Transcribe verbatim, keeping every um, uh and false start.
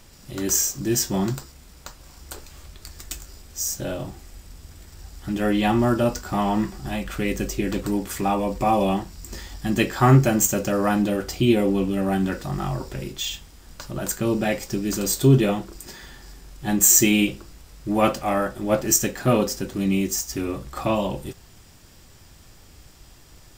is this one. So under yammer dot com I created here the group Flower Bower, and the contents that are rendered here will be rendered on our page. So let's go back to Visual Studio and see what are what is the code that we need to call.